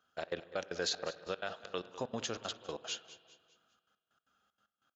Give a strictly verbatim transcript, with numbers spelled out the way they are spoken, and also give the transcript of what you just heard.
La L parte desarrolladora produjo muchos más juegos.